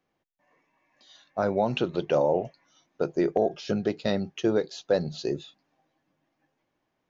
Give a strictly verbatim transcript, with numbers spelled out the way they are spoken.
I wanted the doll, but the auction became too expensive.